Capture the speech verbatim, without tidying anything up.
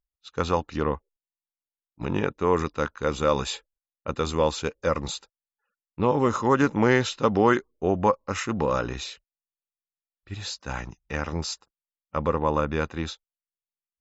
— сказал Пьеро. — Мне тоже так казалось, — отозвался Эрнст. — Но, выходит, мы с тобой оба ошибались. — Перестань, Эрнст, — оборвала Беатрис.